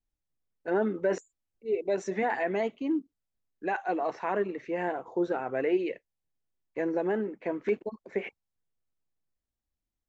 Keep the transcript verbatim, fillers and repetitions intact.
تمام. بس بس فيها اماكن، لا الاسعار اللي فيها خزعبليه. كان زمان كان في في